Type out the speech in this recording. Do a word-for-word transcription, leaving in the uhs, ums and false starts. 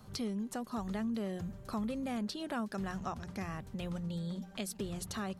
ถึงเจ้าของดั้งเดิมของดินแดนที่เรากำลังออกอากาศในวันนี้ เอส บี เอส ไทย